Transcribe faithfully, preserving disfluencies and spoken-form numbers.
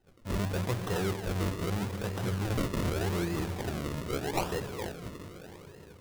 debygol